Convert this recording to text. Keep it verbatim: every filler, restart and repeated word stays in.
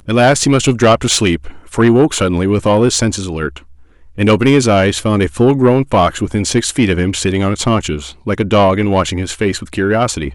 At last he must have dropped asleep, for he woke suddenly with all his senses alert, and opening his eyes found a full-grown fox within six feet of him sitting on its haunches, like a dog and watching his face with curiosity.